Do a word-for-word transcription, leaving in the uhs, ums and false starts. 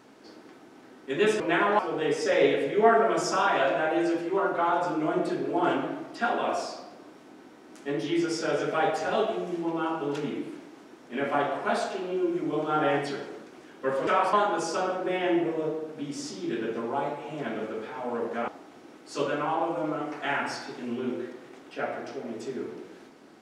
In this, now will they say, if you are the Messiah, that is, if you are God's anointed one, tell us. And Jesus says, if I tell you, you will not believe. And if I question you, you will not answer. For from on the Son of Man will be seated at the right hand of the power of God. So then all of them are asked in Luke chapter twenty-two.